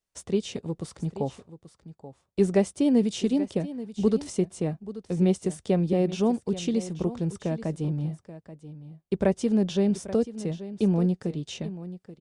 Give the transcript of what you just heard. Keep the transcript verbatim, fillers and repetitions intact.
Встречи выпускников. Из гостей на вечеринке будут все те, вместе с кем я и Джон учились в Бруклинской академии. И противный Джеймс Тотти, и Моника Ричи.